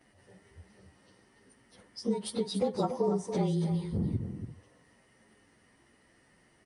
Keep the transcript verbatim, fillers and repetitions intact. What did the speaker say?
Значит, у тебя плохое настроение.